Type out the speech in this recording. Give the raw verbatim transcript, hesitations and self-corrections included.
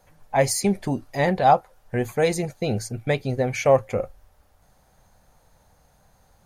I seem to end up rephrasing things and making them shorter.